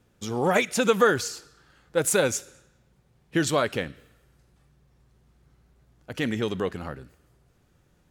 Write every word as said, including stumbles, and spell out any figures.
right to the verse that says, here's why I came. I came to heal the brokenhearted.